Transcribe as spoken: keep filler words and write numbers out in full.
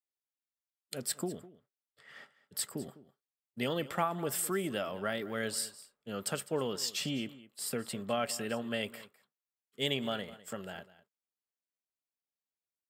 That's cool. It's cool. The only problem with free, though, right? Whereas, you know, Touch Portal is cheap. It's thirteen bucks. They don't make any money from that.